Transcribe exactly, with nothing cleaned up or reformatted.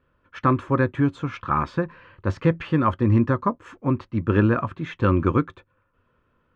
stand vor der Tür zur Straße, das Käppchen auf den Hinterkopf und die Brille auf die Stirn gerückt